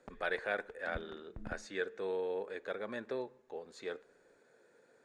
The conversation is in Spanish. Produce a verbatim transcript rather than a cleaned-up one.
emparejar al, a cierto eh, cargamento con cierto